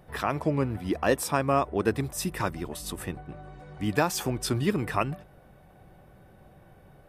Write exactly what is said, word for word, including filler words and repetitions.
Erkrankungen wie Alzheimer oder dem Zika-Virus zu finden. Wie das funktionieren kann,